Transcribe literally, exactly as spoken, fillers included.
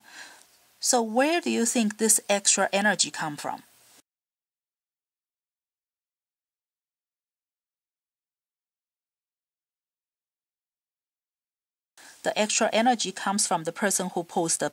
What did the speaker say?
So where do you think this extra energy come from? The extra energy comes from the person who pulls the